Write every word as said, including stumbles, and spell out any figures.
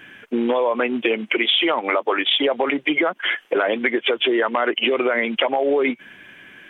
nuevamente en prisión. La policía política, la gente que se hace llamar Jordan en Camagüey,